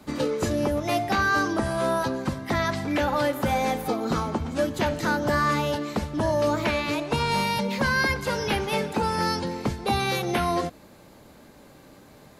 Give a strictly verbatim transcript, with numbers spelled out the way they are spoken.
Chiều nay có mưa, khắp lối về phường học vui trong thơ ngây. Mùa hè đến hết trong niềm yêu thương để nụ.